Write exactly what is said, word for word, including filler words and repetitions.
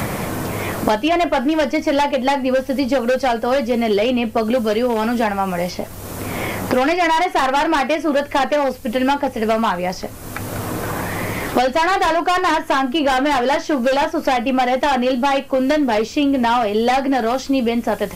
પતિ અને પત્ની વચ્ચે છેલ્લા કેટલાક દિવસોથી ઝઘડો ચાલતો હોય જેને લઈને પગલું ભર્યું હોવાનું જાણવા મળે છે. ત્રણે જણાને સારવાર માટે સુરત ખાતે હોસ્પિટલમાં ખસેડવામાં આવ્યા છે. વલસાડ તાલુકાના સાંકી ગામે આવેલા શુભવેલા સોસાયટીમાં રહેતા અનિલભાઈ કુંદનભાઈ સિંહ નાઓએ લગ્ન રોશનીબેન સાથે